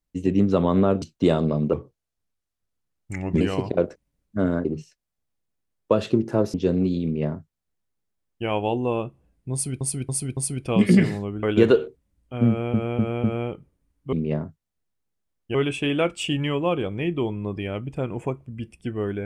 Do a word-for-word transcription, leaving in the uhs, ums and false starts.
izlediğim zamanlar ciddi anlamda. Hadi Neyse ya. ki artık ha, değiliz. Başka bir tavsiye canını yiyeyim ya. Ya valla nasıl bir nasıl bir nasıl bir nasıl bir tavsiyem olabilir? Ya Böyle da eee, yiyeyim ya. böyle şeyler çiğniyorlar ya. Neydi onun adı ya? Bir tane ufak bir bitki böyle.